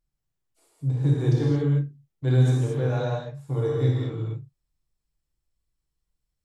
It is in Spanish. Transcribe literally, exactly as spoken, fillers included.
De, de hecho, me, me lo enseñó Pedal, por ejemplo.